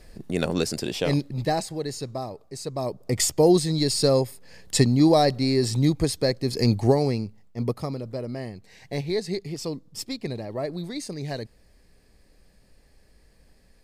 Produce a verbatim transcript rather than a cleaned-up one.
you know, listen to the show. And that's what it's about. It's about exposing yourself to new ideas, new perspectives, and growing and becoming a better man. And here's, here, so speaking of that, right, we recently had a